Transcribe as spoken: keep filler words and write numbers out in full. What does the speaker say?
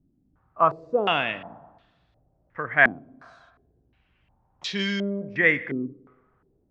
A sign, perhaps, to Jacob